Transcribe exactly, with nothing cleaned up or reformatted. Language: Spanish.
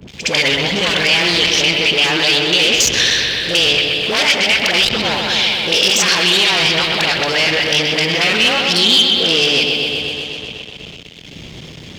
que además nos vean gente que habla inglés, eh, pueda tener por ahí como eh, esas habilidades, ¿no? Para poder entenderlo y eh,